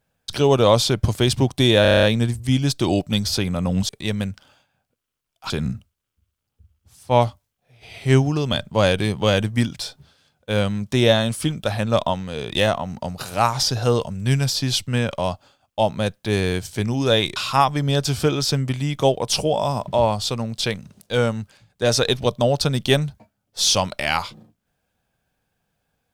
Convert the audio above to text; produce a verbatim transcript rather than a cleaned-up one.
skriver det også på Facebook, det er en af de vildeste åbningsscener nogensinde. Jamen, for hævlet, mand, hvor er det, hvor er det vildt. Um, det er en film, der handler om, uh, ja, om, om racehad, om nynazisme, og om at uh, finde ud af, har vi mere til fælles, end vi lige går og tror, og sådan nogle ting. Um, det er altså Edward Norton igen, som er